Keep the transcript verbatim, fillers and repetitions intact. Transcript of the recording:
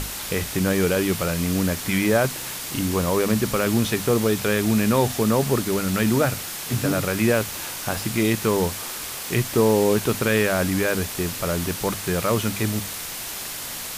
este, no hay horario para ninguna actividad. Y bueno, obviamente para algún sector puede traer algún enojo, ¿no? Porque bueno, no hay lugar, esta es la realidad. Así que esto esto esto trae a aliviar este, para el deporte de Rawson, que es muy